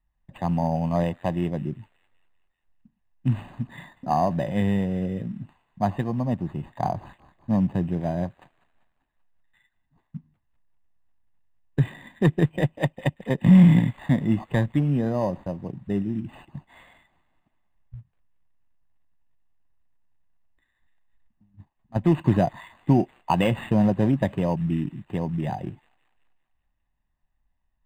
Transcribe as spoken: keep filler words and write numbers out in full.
Facciamo un'oretta di radino. No, vabbè, eh, ma secondo me tu sei scarso, non sai giocare. I scarpini rosa, poi, bellissimi. Ma tu scusa, tu adesso nella tua vita che hobby, che hobby hai?